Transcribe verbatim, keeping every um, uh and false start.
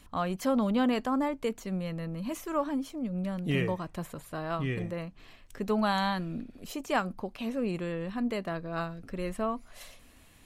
어, 이천오 년에 떠날 때쯤에는 횟수로 한 십육 년 된 것 예. 같았었어요. 예. 근데 그동안 쉬지 않고 계속 일을 한 데다가 그래서